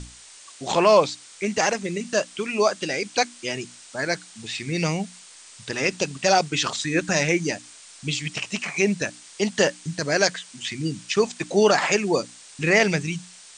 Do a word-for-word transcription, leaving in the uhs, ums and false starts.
وخلاص انت عارف ان انت طول الوقت لعيبتك يعني بقالك موسمين اهو، انت لعيبتك بتلعب بشخصيتها هي مش بتكتيكك انت. انت انت بقالك موسمين شفت كوره حلوه لريال مدريد؟